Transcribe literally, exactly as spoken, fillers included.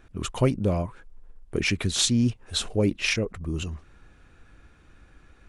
It was quite dark, but she could see his white shirt bosom.